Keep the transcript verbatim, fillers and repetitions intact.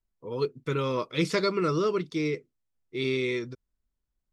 Oh, pero ahí sácame una duda porque eh,